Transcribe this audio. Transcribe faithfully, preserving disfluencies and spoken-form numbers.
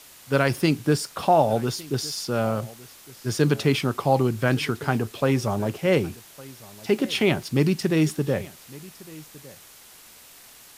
that I think this call, this this uh, this invitation or call to adventure kind of plays on. Like, hey, take a chance. Maybe today's the day.